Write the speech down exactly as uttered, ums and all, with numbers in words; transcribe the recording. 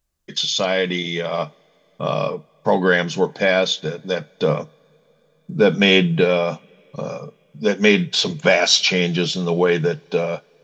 Society uh, uh, programs were passed that that, uh, that made uh, uh, that made some vast changes in the way that uh,